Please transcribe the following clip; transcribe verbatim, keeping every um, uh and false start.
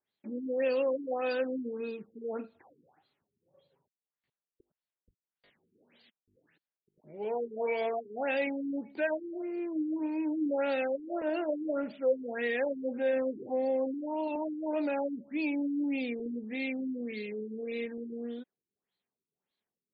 ورأيت الناس يدخلون في دين الله